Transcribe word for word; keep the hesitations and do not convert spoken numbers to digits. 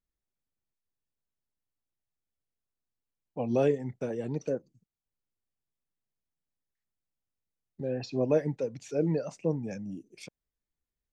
والله انت يعني انت ماشي، والله انت بتسألني اصلا يعني